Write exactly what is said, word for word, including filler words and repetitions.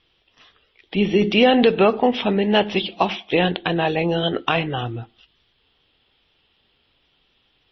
Die sedierende Wirkung vermindert sich oft während einer längeren Einnahme.